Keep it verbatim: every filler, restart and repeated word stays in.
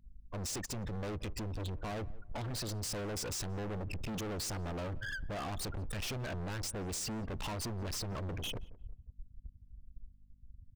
On the sixteenth of May fifteen thirty-five, officers and sailors assembled in the Cathedral of Saint Malo, where after confession and mass they received the parting blessing of the bishop.